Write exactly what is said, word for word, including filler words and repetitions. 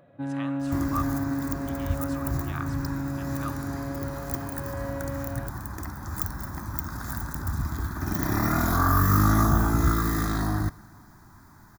His hands flew up. He gave a sort of gasp and fell.